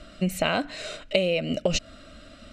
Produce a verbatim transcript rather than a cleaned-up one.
eh, o